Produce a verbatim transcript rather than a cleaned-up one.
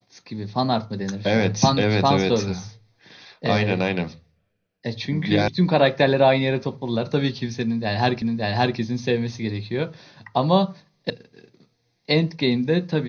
gibi fan art mı denir? Evet, Fan, evet, fan evet. service. Aynen, Ee, aynen. e çünkü Yani bütün karakterleri aynı yere topladılar. Tabii kimsenin yani herkesin yani herkesin sevmesi gerekiyor. Ama e, Endgame'de tabii